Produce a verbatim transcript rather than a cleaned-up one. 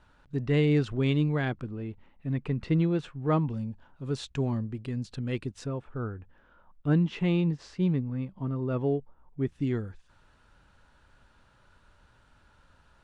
The day is waning rapidly, and a continuous rumbling of a storm begins to make itself heard, unchained seemingly on a level with the earth.